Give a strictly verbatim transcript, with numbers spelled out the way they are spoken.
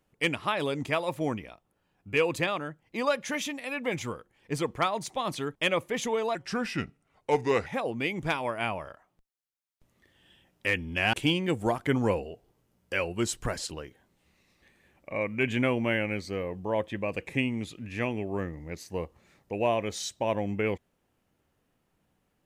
in Highland, California. Bill Towner, electrician and adventurer, is a proud sponsor and official electrician of the Helming Power Hour. And now, king of rock and roll, Elvis Presley. Uh, did you know, man, is uh, brought to you by the King's Jungle Room. It's the, the wildest spot on Bill.